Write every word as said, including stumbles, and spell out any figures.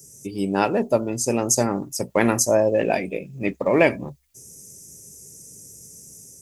originales también se lanzan, se pueden lanzar desde el aire, no hay problema.